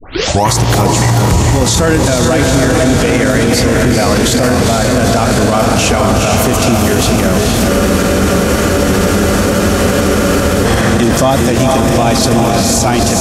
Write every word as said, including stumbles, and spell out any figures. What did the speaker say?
across the country. Well, it started uh, right here in the Bay Area in Silicon Valley. It started by uh, Doctor Robert Shellen about fifteen years ago. He thought that he could apply some scientific